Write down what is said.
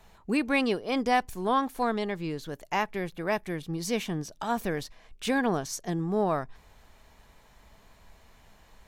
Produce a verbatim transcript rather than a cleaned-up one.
We bring you in-depth, long-form interviews with actors, directors, musicians, authors, journalists, and more.